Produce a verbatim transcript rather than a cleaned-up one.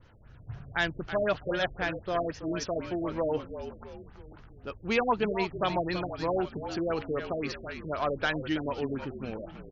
and to play off the left-hand side, the inside forward role. Look, we are going to need someone in that role to, to be able to replace, you know, either Dan Juma or Lucas Moura.